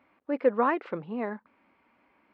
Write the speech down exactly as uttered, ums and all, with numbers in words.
We could ride from here.